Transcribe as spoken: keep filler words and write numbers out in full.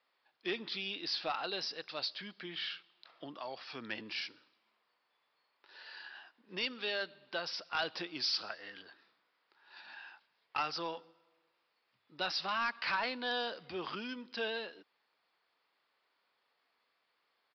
Irgendwie ist für alles etwas typisch und auch für Menschen. Nehmen wir das alte Israel. Also, das war keine berühmte